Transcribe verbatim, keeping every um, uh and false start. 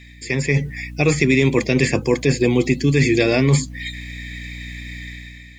ha recibido importantes aportes de multitud de ciudadanos.